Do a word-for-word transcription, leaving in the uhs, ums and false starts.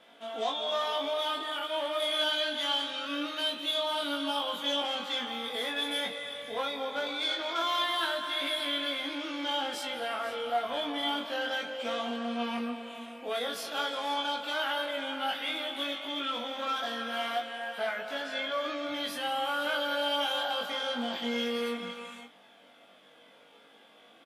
والله يدعو إلى الجنة والمغفرة بإذنه ويبين آياته للناس لعلهم يتذكرون ويسألونك عن المحيض قل هو أذى فاعتزلوا النساء في المحيض